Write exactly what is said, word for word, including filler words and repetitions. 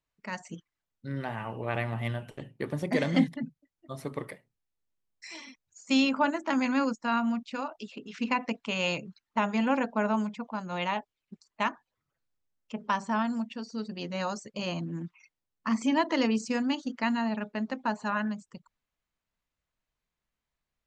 casi. Nah, güera, imagínate. Yo pensé que era mexicano, no sé por qué. Sí, Juanes también me gustaba mucho y, y fíjate que también lo recuerdo mucho cuando era chiquita, que pasaban mucho sus videos en, así en la televisión mexicana, de repente pasaban este